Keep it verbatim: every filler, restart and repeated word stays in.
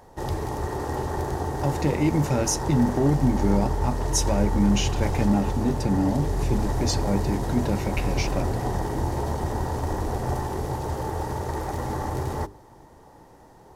Auf der ebenfalls in Bodenwöhr abzweigenden Strecke nach Nittenau findet bis heute Güterverkehr statt.